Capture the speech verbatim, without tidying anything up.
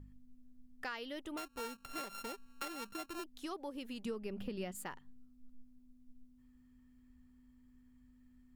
কাইলৈ তোমাৰ পৰীক্ষা আছে আৰু এতিয়া তুমি কিয় বহি ভিডিঅ' গেম খেলি আছা?